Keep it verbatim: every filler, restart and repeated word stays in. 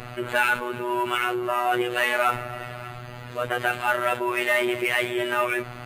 أن تعبدوا مع الله غيره وتتقربوا إليه بأي نوع